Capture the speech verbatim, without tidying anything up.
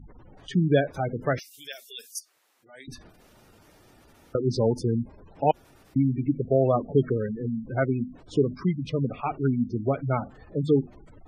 to that type of pressure, to that blitz, right? That results in all needing to get the ball out quicker and, and having sort of predetermined hot reads and whatnot. And so